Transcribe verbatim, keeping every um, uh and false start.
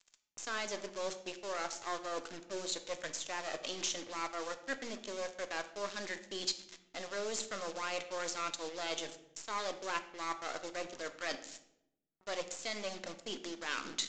sides of the Gulf before us, although composed of different strata of ancient lava, were perpendicular for about four hundred feet and rose from a wide horizontal ledge of solid black lava of irregular breadth, but extending completely round.